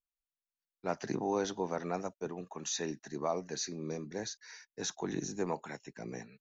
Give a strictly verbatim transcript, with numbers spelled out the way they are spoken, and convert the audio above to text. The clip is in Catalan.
La tribu és governada per un consell tribal de cinc membres escollits democràticament.